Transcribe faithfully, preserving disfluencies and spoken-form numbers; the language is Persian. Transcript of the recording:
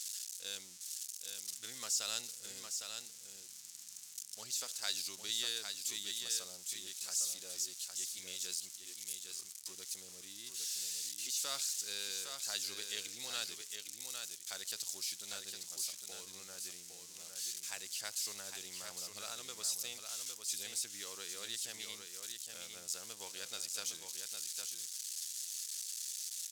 ببین مثلا مثلا ما هیچ وقت تجربه توی یک مثلا توی یک تصویر از یک یک ایمیج از یک ایمیج از پروداکت مموری هیچ وقت تجربه اقلیمو نداریم اقلیمو نداریم حرکت خورشید رو نداریم بارون رو نداریم حرکت رو نداریم معمولا. حالا الان به واسطه این چیزایی مثل وی آر و ای آر یکمی این به نظر من واقعیت نزدیک‌تر شده واقعیت نزدیک‌تر شده